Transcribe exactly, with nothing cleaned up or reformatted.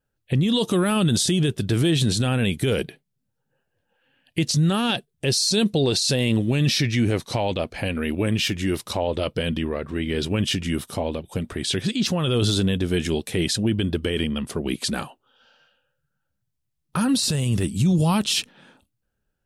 and you look around and see that the division's not any good. It's not as simple as saying, when should you have called up Henry? When should you have called up Andy Rodriguez? When should you have called up Quinn Priester? Because each one of those is an individual case, and we've been debating them for weeks now. I'm saying that you watch